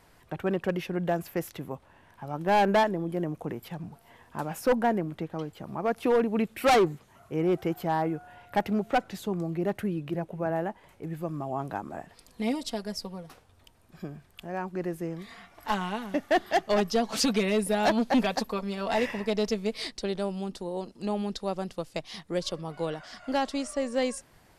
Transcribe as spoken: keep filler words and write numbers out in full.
katubone traditional dance festival abaganda ne mujje ne mukola ekyamwe abasoga ne muteekawo ekyamwe abakyoli buli tribe ereeta ekyayo kati mu practice omwongera tuyigira ku balala ebiva mu mawanga amalala naye okyagasobola agankugerezeemu ah ojja kutugerezaamu nga tukomyewo ali ku Bukedde T V tulina omuntu n'omuntu w'abantu baffe Rachel Magola nga tuyisaiza